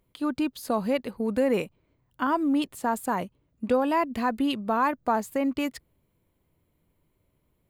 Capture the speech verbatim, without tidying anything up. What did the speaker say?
executive ᱥᱚᱦᱮᱫ ᱦᱩᱫᱟᱹ ᱨᱮ ᱟᱢ ᱢᱤᱛ ᱥᱟᱥᱟᱭ ᱰᱚᱞᱟᱨ ᱫᱷᱟᱹᱵᱤᱡ ᱵᱟᱨ ᱯᱟᱨᱥᱮᱱᱴᱮᱡᱽ